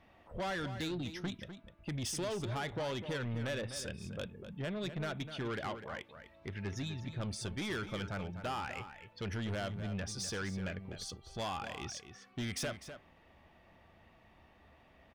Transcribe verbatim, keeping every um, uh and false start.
require daily treatment. It can be slowed with high-quality care and medicine, but generally cannot be cured outright. If the disease becomes severe, Clementine will die, so ensure you have the necessary medical supplies. You accept